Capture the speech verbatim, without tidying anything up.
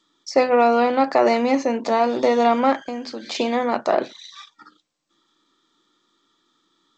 Se graduó en la Academia Central de Drama en su China natal.